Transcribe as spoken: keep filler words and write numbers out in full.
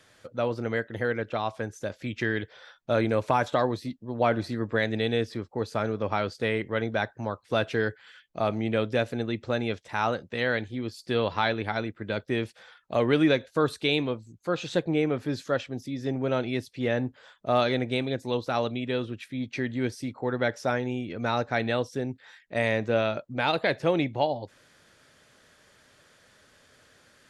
That was an American Heritage offense that featured, uh, you know, five-star rec- wide receiver Brandon Inniss, who of course signed with Ohio State, running back Mark Fletcher. Um, you know, definitely plenty of talent there, and he was still highly, highly productive. Uh, really, like first game of first or second game of his freshman season, went on E S P N uh, in a game against Los Alamitos, which featured U S C quarterback signee Malachi Nelson, and uh, Malachi Tony balled.